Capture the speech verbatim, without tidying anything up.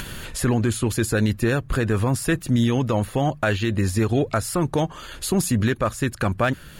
Selon des sources sanitaires, près de vingt-sept millions d'enfants âgés de zéro à cinq ans sont ciblés par cette campagne.